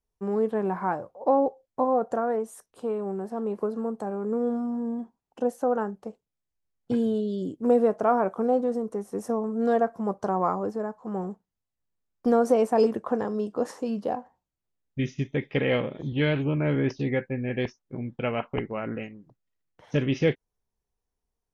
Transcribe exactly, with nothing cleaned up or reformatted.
muy relajado. O, o otra vez que unos amigos montaron un restaurante y me fui a trabajar con ellos, entonces eso no era como trabajo, eso era como, no sé, salir con amigos y ya. Sí, sí te creo. Yo alguna vez llegué a tener este, un trabajo igual en servicio